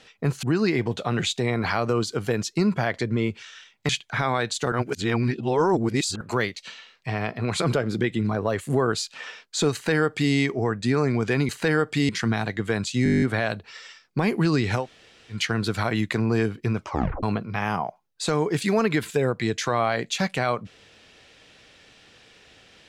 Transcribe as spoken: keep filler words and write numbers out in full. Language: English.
and really able to understand how those events impacted me and how I'd started with with these are great and were sometimes making my life worse. So therapy or dealing with any therapy, traumatic events you've had might really help in terms of how you can live in the moment now. So if you want to give therapy a try, check out